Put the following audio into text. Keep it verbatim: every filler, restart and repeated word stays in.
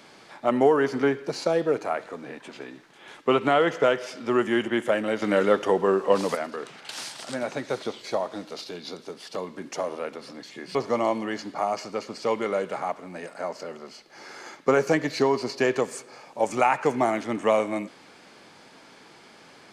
and more recently the cyber attack on the H S E. But it now expects the review to be finalised in early October or November. I mean, I think that's just shocking at this stage that it's still been trotted out as an excuse. What's gone on in the recent past that this would still be allowed to happen in the health services. But I think it shows a state of, of lack of management rather than